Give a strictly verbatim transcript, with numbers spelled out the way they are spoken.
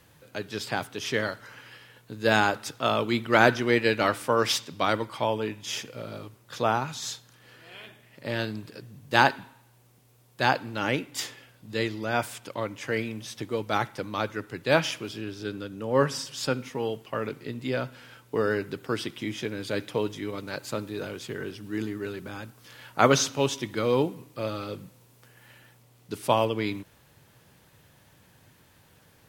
I just have to share that uh, we graduated our first Bible college uh, class, and that that night they left on trains to go back to Madhya Pradesh, which is in the north central part of India, where the persecution, as I told you on that Sunday that I was here, is really, really bad. I was supposed to go uh, the following